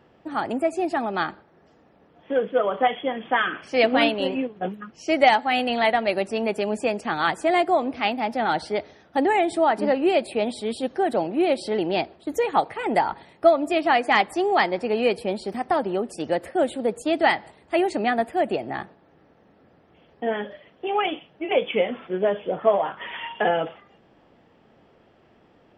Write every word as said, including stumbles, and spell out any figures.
好，您在线上了吗？是是，我在线上。是，欢迎您。是的，欢迎您来到美国之音的节目现场啊！先来跟我们谈一谈郑老师。很多人说啊，这个月全食是各种月食里面是最好看的。跟我们介绍一下今晚的这个月全食，它到底有几个特殊的阶段？它有什么样的特点呢？嗯，因为月全食的时候啊，呃。